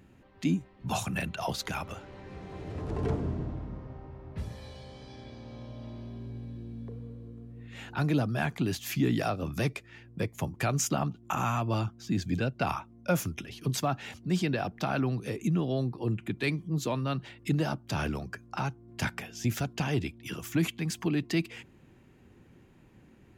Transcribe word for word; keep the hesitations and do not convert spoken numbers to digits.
Die Wochenendausgabe. Angela Merkel ist vier Jahre weg, weg vom Kanzleramt, aber sie ist wieder da, öffentlich. Und zwar nicht in der Abteilung Erinnerung und Gedenken, sondern in der Abteilung Attacke. Sie verteidigt ihre Flüchtlingspolitik.